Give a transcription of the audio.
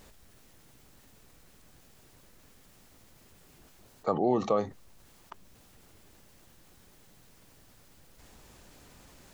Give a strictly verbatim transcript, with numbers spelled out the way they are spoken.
طب قول طيب.